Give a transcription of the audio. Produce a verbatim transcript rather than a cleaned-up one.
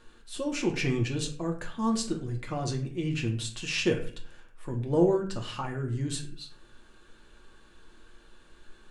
Social changes are constantly causing agents to shift from lower to higher uses.